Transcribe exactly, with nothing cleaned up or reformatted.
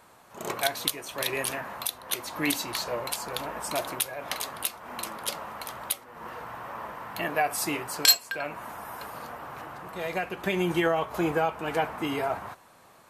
It actually gets right in there. It's greasy, so it's uh, it's not too bad. And that's seated, so that's done. Okay, I got the painting gear all cleaned up, and I got the uh,